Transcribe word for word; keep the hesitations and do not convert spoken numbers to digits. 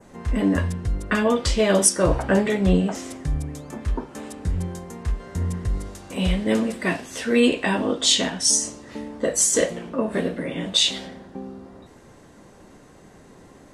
and the owl tails go underneath. And then we've got three owl chests that sit over the branch.